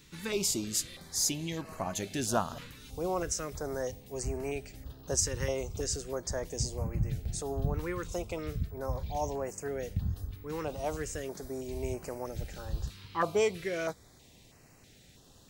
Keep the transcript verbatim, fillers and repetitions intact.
VACES Senior Project Design. We wanted something that was unique, that said, hey, this is Woodtech, this is what we do. So when we were thinking, you know, all the way through it, we wanted everything to be unique and one of a kind. Our big uh,